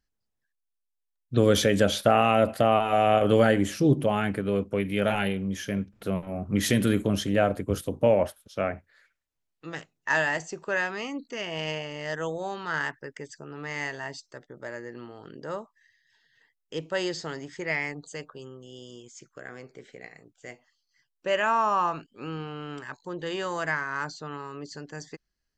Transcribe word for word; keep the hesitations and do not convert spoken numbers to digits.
dove sei già stata, dove hai vissuto anche, dove poi dirai mi sento, mi sento di consigliarti questo posto, sai? Beh, allora, sicuramente Roma, perché secondo me è la città più bella del mondo. E poi io sono di Firenze, quindi sicuramente Firenze. Però, mm, appunto, io ora sono, mi sono trasferita